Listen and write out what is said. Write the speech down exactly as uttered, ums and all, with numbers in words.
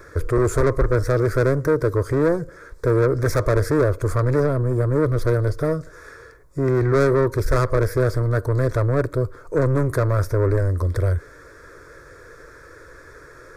Pues tú solo por pensar diferente te cogías, te desaparecías, tu familia y amigos no sabían dónde estaban, y luego quizás aparecías en una cuneta muerto o nunca más te volvían a encontrar.